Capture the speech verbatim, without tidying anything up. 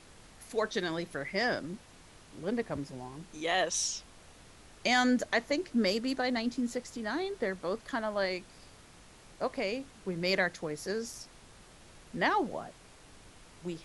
fortunately for him, Linda comes along. Yes. And I think maybe by nineteen sixty-nine, they're both kind of like, okay, we made our choices. Now what?